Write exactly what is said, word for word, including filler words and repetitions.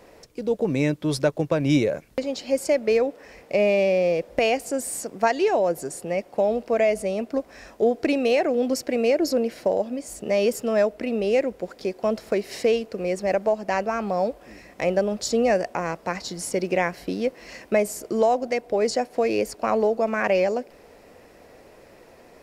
e documentos da companhia. A gente recebeu é, peças valiosas, né, como, por exemplo, o primeiro, um dos primeiros uniformes, né, esse não é o primeiro, porque quando foi feito mesmo era bordado à mão, ainda não tinha a parte de serigrafia, mas logo depois já foi esse com a logo amarela.